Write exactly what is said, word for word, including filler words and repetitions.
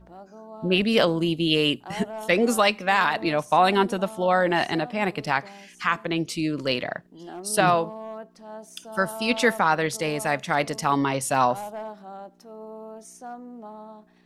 maybe alleviate things like that, you know, falling onto the floor in a, in a panic attack happening to you later. So for future Father's Days, I've tried to tell myself,